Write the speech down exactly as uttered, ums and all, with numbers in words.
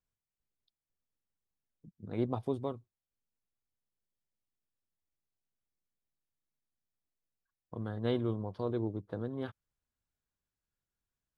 نجيب محفوظ برضه. وما نيل المطالب بالتمني.